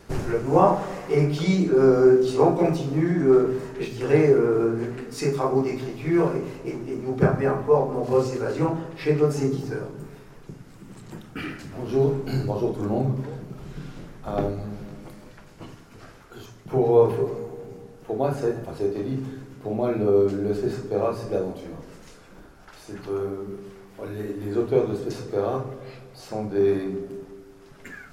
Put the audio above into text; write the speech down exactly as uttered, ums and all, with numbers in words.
Club Noir, et qui, euh, disons, continue, euh, je dirais, euh, ses travaux d'écriture et, et, et nous permet encore de nombreuses évasions chez d'autres éditeurs. Bonjour, bonjour tout le monde. Euh, pour, pour moi, ça, enfin, ça a été dit, pour moi, le, le space opéra, c'est de l'aventure. Euh, les, les auteurs de space opéra sont des,